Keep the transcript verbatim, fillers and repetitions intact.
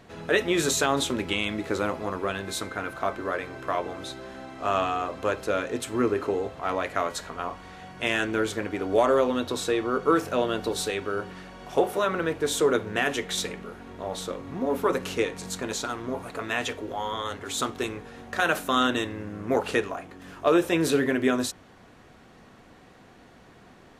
I didn't use the sounds from the game because I don't want to run into some kind of copywriting problems, uh, but uh, it's really cool. I like how it's come out. And there's going to be the Water Elemental Saber, Earth Elemental Saber. Hopefully I'm going to make this sort of magic saber also. More for the kids. It's going to sound more like a magic wand or something kind of fun and more kid-like. Other things that are going to be on this